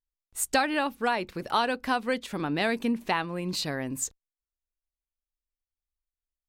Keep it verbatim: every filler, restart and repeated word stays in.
Start it off right with auto coverage from American Family Insurance.